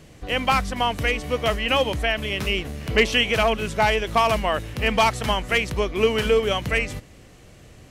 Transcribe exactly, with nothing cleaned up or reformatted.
Inbox him on Facebook, or if you know of a family in need, make sure you get a hold of this guy. Either call him or inbox him on Facebook, Louie Louie on Facebook.